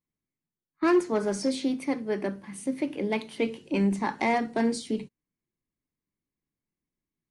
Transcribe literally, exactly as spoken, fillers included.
Hunt was associated with the Pacific Electric Interurban Streetcar